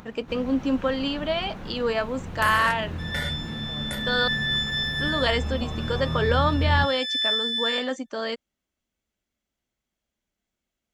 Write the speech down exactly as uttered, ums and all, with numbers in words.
porque tengo un tiempo libre y voy a buscar todos los lugares turísticos de Colombia, voy a checar los vuelos y todo eso.